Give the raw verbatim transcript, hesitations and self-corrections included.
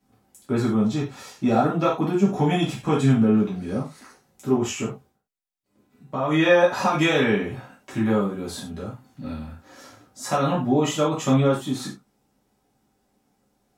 그래서 그런지 이 아름답고도 좀 고민이 깊어지는 멜로디입니다. 들어보시죠. 바위의 하겔 들려드렸습니다. 네. 사랑을 무엇이라고 정의할 수 있을,